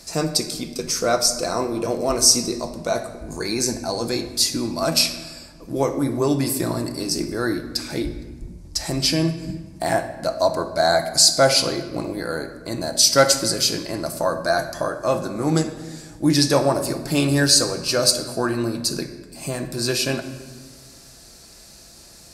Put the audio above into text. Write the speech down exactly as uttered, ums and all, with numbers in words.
attempt to keep the traps down. We don't want to see the upper back raise and elevate too much. What we will be feeling is a very tight tension at the upper back, especially when we are in that stretch position in the far back part of the movement. We just don't want to feel pain here, so adjust accordingly to the hand position.